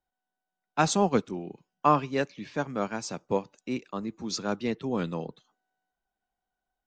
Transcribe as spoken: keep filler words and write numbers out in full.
À son retour, Henriette lui fermera sa porte et en épousera bientôt un autre.